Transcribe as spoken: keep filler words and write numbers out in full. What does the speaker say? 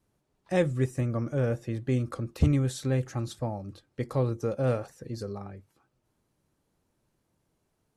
Everything on Earth is being continuously transformed, because the Earth is alive.